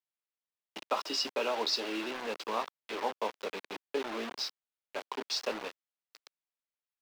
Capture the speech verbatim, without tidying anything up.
Il participe alors aux séries éliminatoires et remporte avec les Penguins la Coupe Stanley.